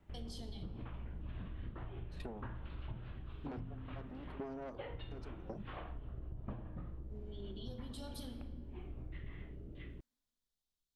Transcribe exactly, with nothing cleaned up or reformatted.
Tension है। अच्छा मतलब अभी तुम्हारा क्या चल रहा है? मेरी अभी जॉब चल